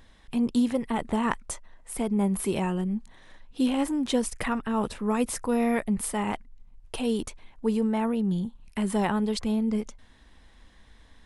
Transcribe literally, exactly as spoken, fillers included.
And even at that, said Nancy Ellen, he hasn't just come out right square and said, Kate, will you marry me, as I understand it?